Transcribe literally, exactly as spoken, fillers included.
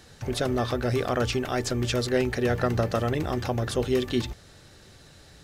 Նախագահի առաջին այցը միջազգային քրեական դատարանին անդամակցող երկիր։